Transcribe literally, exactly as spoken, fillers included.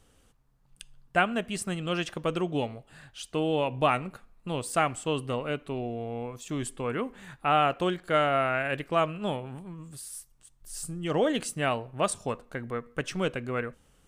Там написано немножечко по-другому, что банк, ну, сам создал эту всю историю, а только реклам, ну, ролик снял Восход, как бы, почему я так говорю?